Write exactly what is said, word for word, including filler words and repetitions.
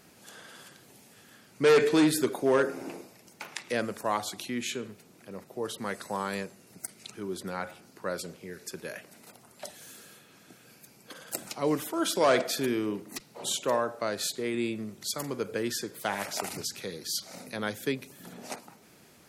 May it please the court and the prosecution, and of course my client, who is not present here today. I would first like to start by stating some of the basic facts of this case, and I think